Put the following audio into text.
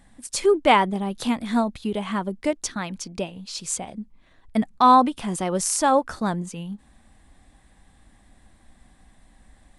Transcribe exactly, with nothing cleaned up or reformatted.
"It's too bad that I can't help you to have a good time today," she said, "and all because I was so clumsy."